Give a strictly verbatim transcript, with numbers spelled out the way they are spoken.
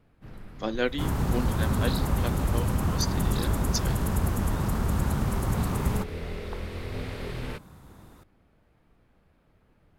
Valerie wohnt in einem alten Plattenbau aus D D R-Zeiten.